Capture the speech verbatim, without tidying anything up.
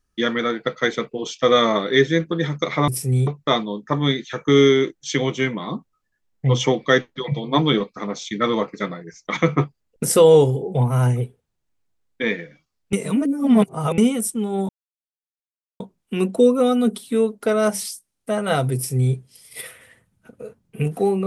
辞められた会社としたら、エージェントに払ったあの多分ひゃくよんじゅう、ごじゅうまんの紹介料と同じのよって話になるわけじゃないですか。そう、はい。ええ。え、まあ、ね、その、向こう側の企業からしたら別に、向こう側